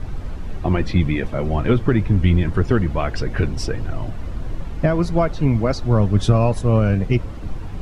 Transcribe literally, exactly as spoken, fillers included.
on my T V if I want. It was pretty convenient. For thirty bucks, I couldn't say no. Yeah, I was watching Westworld, which is also an